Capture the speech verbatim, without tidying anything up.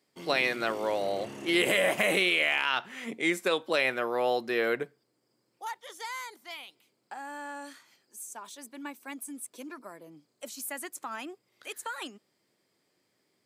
playing the role. Yeah, yeah. He's still playing the role, dude. What does Anne think? Uh, Sasha's been my friend since kindergarten. If she says it's fine, it's fine.